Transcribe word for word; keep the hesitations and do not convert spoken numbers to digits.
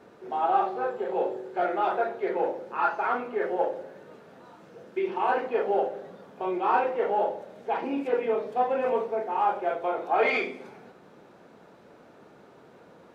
महाराष्ट्र के हो, कर्नाटक के हो, आसाम के हो, बिहार के हो, बंगाल के हो, कहीं के भी हो, सबने मुझसे कहा कि अकबर भाई